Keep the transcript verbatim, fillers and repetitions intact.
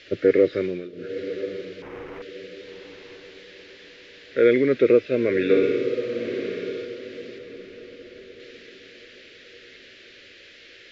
la terraza mamalona. En alguna terraza mamilona.